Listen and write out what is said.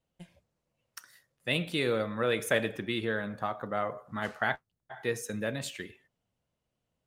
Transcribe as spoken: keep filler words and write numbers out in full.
Thank you. I'm really excited to be here and talk about my practice in dentistry.